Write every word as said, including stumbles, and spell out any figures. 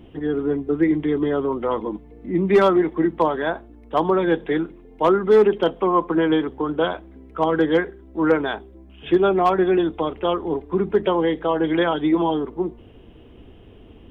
என்பது இன்றியமையாத ஒன்றாகும். இந்தியாவில் குறிப்பாக தமிழகத்தில் பல்வேறு தட்பவெப்ப நிலையில் கொண்ட காடுகள் உள்ளன. சில நாடுகளில் பார்த்தால் ஒரு குறிப்பிட்ட வகை காடுகளே அதிகமாக இருக்கும்.